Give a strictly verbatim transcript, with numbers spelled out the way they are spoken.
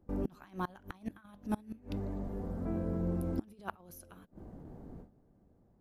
Noch einmal einatmen und wieder ausatmen.